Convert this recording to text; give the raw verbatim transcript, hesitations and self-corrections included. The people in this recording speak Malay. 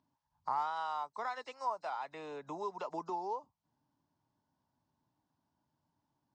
Ah, korang ada tengok tak? Ada dua budak bodoh